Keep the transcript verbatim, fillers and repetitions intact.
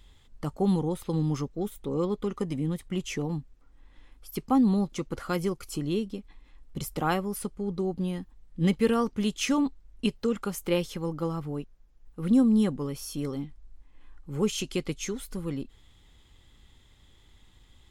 Такому рослому мужику стоило только двинуть плечом. Степан молча подходил к телеге, пристраивался поудобнее, напирал плечом и только встряхивал головой. В нем не было силы. Возчики это чувствовали